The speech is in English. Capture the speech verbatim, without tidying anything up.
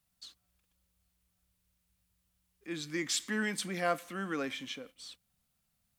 is the experience we have through relationships.